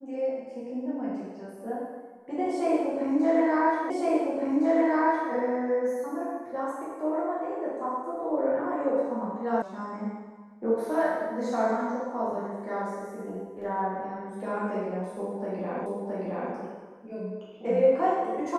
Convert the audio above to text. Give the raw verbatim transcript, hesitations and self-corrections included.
diye çekindim açıkçası. Bir de şey bu pencereler şey bu pencereler e, sanırım plastik doğrama değil de tahta doğru. Ha yok tamam plastik yani. Yoksa dışarıdan çok fazla rüzgar sesi girerdi. Yani rüzgar da girer, soğuk da girer, soğuk da girerdi. Yok. E, kaç, üç